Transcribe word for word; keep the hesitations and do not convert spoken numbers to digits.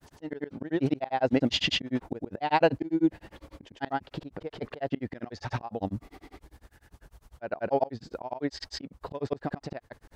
really has some issues with, with attitude, trying to keep kick at you, you can always hobble them. But I'd always, always keep close contact